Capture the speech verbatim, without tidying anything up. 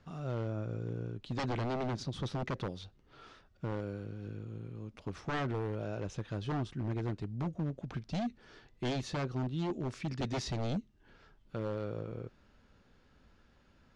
euh, qui date de l'année mille neuf cent soixante-quatorze. Euh, autrefois, le, à, à sa création, le magasin était beaucoup beaucoup plus petit et il s'est agrandi au fil des décennies. Euh,